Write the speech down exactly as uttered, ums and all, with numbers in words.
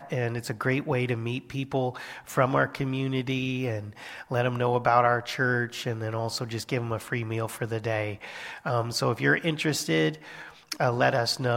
and it's a great way to meet people from our community and let them know about our church, and then also just give them a free meal for the day. Um, so if you're interested, uh, let us know.